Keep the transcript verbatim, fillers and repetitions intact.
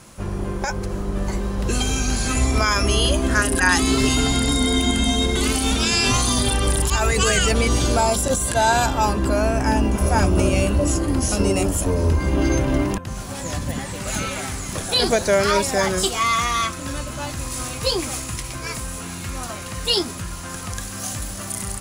Mommy and Daddy. And we're going to meet my sister, uncle, and family on the next side. Put her on the side. Ding! Ding!